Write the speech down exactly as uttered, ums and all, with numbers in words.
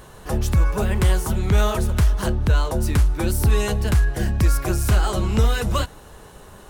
Чтобы не замерз, отдал тебе света. Ты сказала мной